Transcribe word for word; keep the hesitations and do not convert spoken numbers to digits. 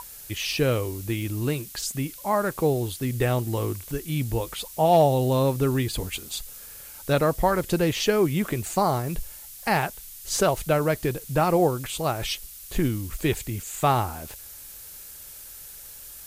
show, the links, the articles, the downloads, the ebooks, all of the resources that are part of today's show you can find at selfdirected.org slash 255.